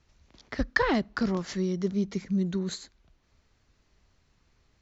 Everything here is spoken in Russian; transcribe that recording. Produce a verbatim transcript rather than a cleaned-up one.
какая кровь у ядовитых медуз